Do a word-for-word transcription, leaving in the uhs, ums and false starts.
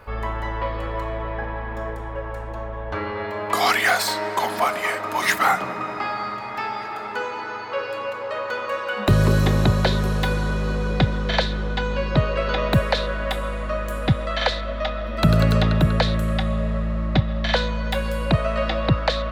کاری از کمپانی پشبند.